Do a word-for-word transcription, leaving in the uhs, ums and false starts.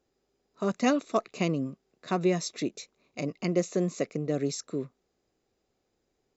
Hotel Fort Canning Carver Street and Anderson Secondary School